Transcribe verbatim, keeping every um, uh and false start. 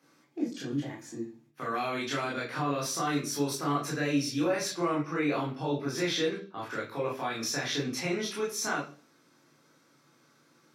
It's John Jackson. Ferrari driver Carlos Sainz will start today's U S Grand Prix on pole position after a qualifying session tinged with sad...